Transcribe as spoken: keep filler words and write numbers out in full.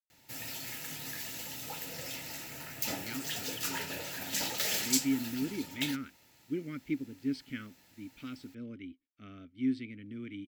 Maybe an annuity, it may not. We don't want people to discount the possibility of using an annuity